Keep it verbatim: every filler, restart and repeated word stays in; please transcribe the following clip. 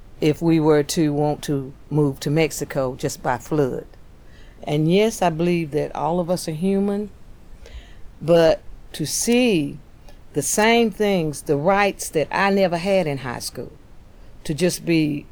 if we were to want to move to Mexico just by flood. And yes, I believe that all of us are human, but to see the same things, the rights that I never had in high school, to just be